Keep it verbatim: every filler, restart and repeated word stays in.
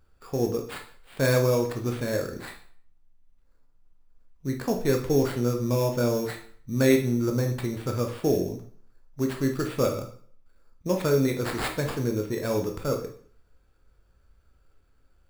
Corbett's Farewell to the Fairies. We copy a portion of Marvell's Maiden Lamenting for Her Fawn, which we prefer, not only as a specimen of the elder poet,